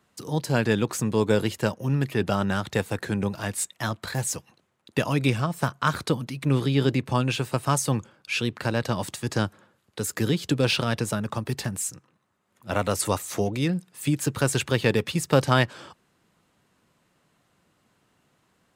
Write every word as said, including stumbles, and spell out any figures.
Das Urteil der Luxemburger Richter unmittelbar nach der Verkündung als Erpressung. Der EuGH verachte und ignoriere die polnische Verfassung, schrieb Kaleta auf Twitter. Das Gericht überschreite seine Kompetenzen. Radosław Vogel, Vizepressesprecher der PiS-Partei